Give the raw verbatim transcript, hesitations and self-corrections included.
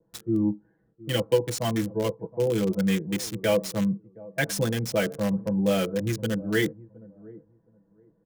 who, you know, focus on these broad portfolios, and they, they seek out some excellent insight from from Lev, and he's been a great